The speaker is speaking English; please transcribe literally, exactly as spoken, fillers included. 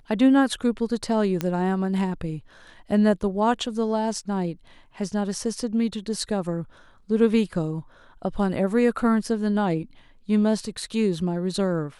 I do not scruple to tell you that I am unhappy, and that the watch of the last night has not assisted me to discover Ludovico. Upon every occurrence of the night, you must excuse my reserve.